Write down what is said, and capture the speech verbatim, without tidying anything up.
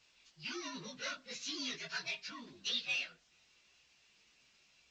You who built the seals upon that true details.